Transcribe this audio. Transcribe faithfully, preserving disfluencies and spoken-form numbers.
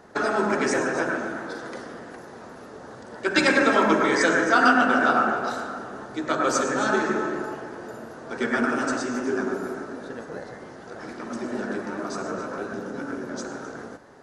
Kamu bergeser ke sana. Ketika kita mau bergeser ke sana adalah kita bersenario bagaimana transisi ini dilakukan. Tapi kita mesti meyakinkan masyarakat.